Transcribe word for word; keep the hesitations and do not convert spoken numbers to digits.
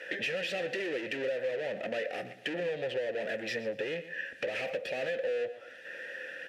Do you know just have a day where you do whatever I want? I'm like, I'm doing almost what I want every single day, but I have to plan it, or